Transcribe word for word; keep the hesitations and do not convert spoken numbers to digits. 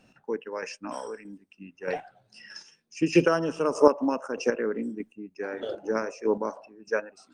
Coach वैष्णव वृंद की जय। श्री चैतन्य सरस्वती माता आचार्य वृंद की जय। जय शिव भक्ति विजय।